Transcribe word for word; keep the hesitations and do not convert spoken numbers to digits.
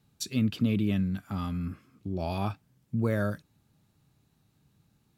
in Canadian um, law where